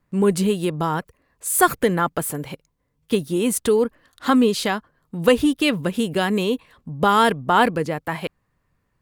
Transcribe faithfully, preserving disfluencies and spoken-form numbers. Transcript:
مجھے یہ بات سخت ناپسند ہے کہ یہ اسٹور ہمیشہ وہی کے وہی گانے بار بار بجاتا ہے۔